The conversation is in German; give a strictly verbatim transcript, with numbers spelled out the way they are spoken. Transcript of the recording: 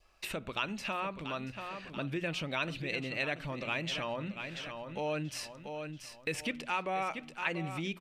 verbrannt habe. Man, man will dann schon gar nicht mehr in den Ad-Account reinschauen. Und, und es gibt aber einen Weg,